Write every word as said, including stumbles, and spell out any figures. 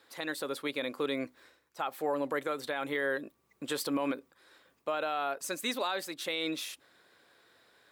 ten or so this weekend, including top four, and we'll break those down here in just a moment. But uh, since these will obviously change